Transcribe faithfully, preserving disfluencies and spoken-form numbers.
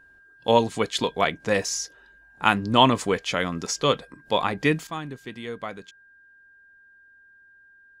all of which look like this, and none of which I understood. But I did find a video by the